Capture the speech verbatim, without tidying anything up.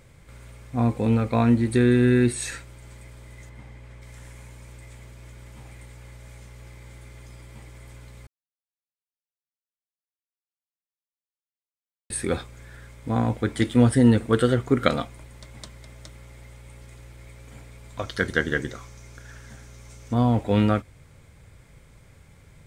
あ、こんな感じです。ですが、まあこっち来ませんね。こっちから来るかな。あ、来た来た来た来た。まあこんな